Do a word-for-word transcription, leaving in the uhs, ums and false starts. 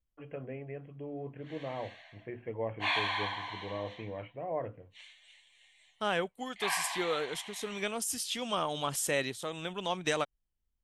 também dentro do tribunal. Não sei se você gosta de coisas dentro do tribunal, assim, eu acho da hora, cara. Ah, eu curto assistir. Eu acho que, se eu não me engano, eu assisti uma, uma série, só não lembro o nome dela.